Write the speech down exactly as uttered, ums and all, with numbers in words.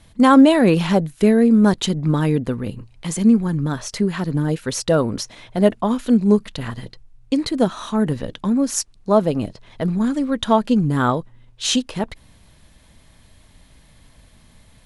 Now Mary had very much admired the ring, as anyone must who had an eye for stones, and had often looked at it, into the heart of it, almost loving it, and while they were talking now, she kept